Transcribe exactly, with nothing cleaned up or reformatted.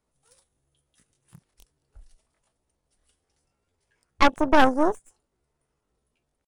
А у тебя есть?